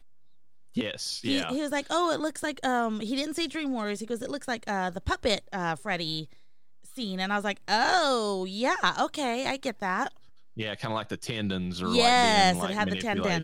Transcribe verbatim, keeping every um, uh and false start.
Yes, he, yeah. He was like, oh, it looks like, um, he didn't say Dream Warriors. He goes, it looks like uh, the puppet uh, Freddy scene. And I was like, oh, yeah, okay, I get that. Yeah, kind of like the tendons. Or yes, like being, like, it had the tendon.